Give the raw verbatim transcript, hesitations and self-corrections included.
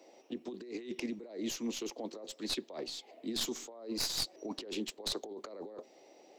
e poder reequilibrar isso nos seus contratos principais. Isso faz com que a gente possa colocar agora